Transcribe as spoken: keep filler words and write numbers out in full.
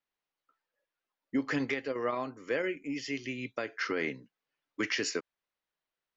You can get around very easily by train, which is a